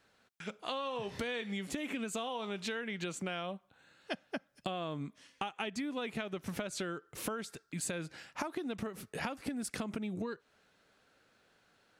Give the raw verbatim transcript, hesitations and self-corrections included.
Oh, Ben, you've taken us all on a journey just now. um, I, I do like how the professor first says, "How can the prof- how can this company work?"